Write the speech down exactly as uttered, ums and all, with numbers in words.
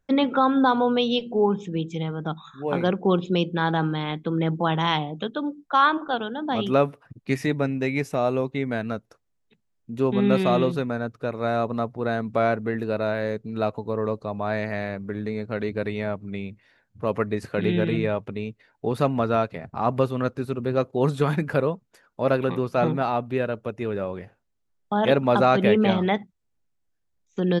इतने कम दामों में ये कोर्स बेच रहे हैं, बताओ। वही। अगर कोर्स में इतना दम है, तुमने पढ़ा है, तो तुम काम करो ना भाई। मतलब किसी बंदे की सालों की मेहनत, जो बंदा सालों हम्म। से मेहनत कर रहा है, अपना पूरा एम्पायर बिल्ड करा है, इतने लाखों करोड़ों कमाए हैं, बिल्डिंगें खड़ी करी हैं अपनी, प्रॉपर्टीज खड़ी करी है हम्म। अपनी, वो सब मजाक है। आप बस उनतीस रुपए का कोर्स ज्वाइन करो और अगले दो साल में आप भी अरबपति हो जाओगे। और यार मजाक है अपनी क्या? मेहनत, सुनो